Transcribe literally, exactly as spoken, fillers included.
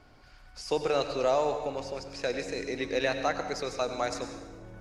Sobrenatural, como eu sou um especialista, ele, ele ataca pessoas que sabem mais sobre